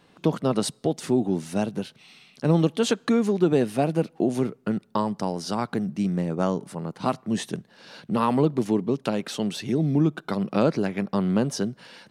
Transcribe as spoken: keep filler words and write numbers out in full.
toch naar de spotvogel verder. En ondertussen keuvelden wij verder over een aantal zaken die mij wel van het hart moesten. Namelijk bijvoorbeeld dat ik soms heel moeilijk kan uitleggen aan mensen